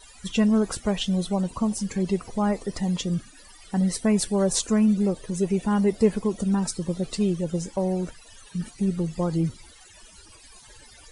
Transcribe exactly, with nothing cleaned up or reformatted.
His general expression was one of concentrated, quiet attention, and his face wore a strained look, as if he found it difficult to master the fatigue of his old and feeble body.